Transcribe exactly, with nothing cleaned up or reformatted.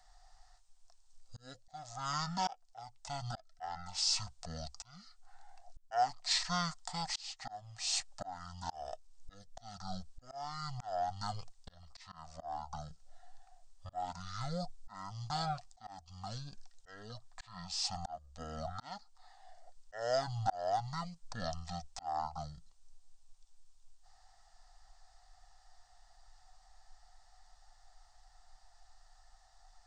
ఒకవేళ అతను అలసిపోతే అక్షయ్కర్ స్టంప్స్ పైన ఒక రూపాయి నాణెం ఉంచేవాడు మరియు టెండూల్కర్ను అవుట్ చేసిన బౌలర్ ఆ నాణెం పొందుతాడు.